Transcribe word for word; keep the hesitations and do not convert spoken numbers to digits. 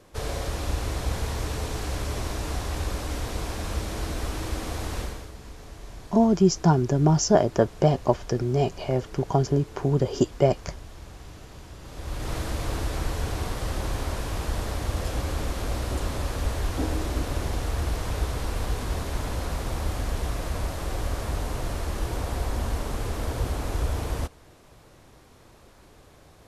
All this time, the muscles at the back of the neck have to constantly pull the head back.